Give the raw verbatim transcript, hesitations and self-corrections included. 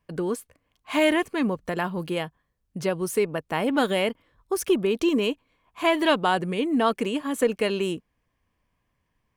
دوست حیرت میں مبتلا ہو گیا جب اسے بتائے بغیر اس کی بیٹی نے حیدرآباد میں نوکری حاصل کر لی۔